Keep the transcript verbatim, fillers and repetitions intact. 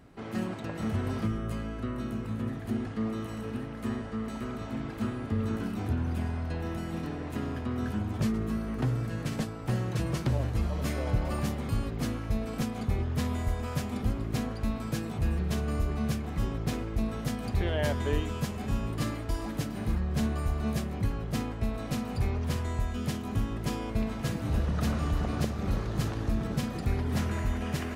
Two and a half feet.